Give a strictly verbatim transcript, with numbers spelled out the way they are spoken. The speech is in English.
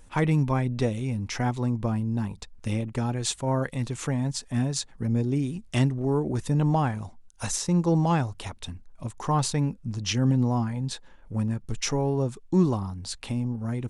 Hiding by day and traveling by night, they had got as far into France as Remilly and were within a mile, a single mile, Captain, of crossing the German lines when a patrol of Uhlans came right